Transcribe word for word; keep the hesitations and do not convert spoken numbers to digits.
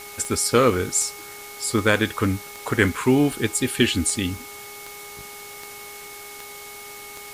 the service so that it could, could improve its efficiency.